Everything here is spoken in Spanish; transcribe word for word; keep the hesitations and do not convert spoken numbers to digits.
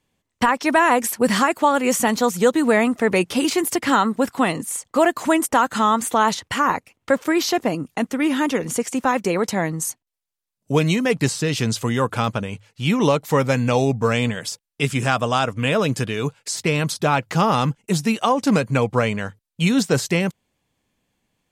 Pack your bags with high-quality essentials you'll be wearing for vacations to come with Quince. Go to quince.com slash pack for free shipping and three sixty-five day returns. When you make decisions for your company, you look for the no-brainers. If you have a lot of mailing to do, Stamps dot com is the ultimate no-brainer. Use the Stamps